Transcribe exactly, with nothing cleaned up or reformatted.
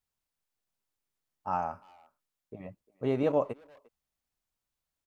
Ah, qué bien. Oye, Diego,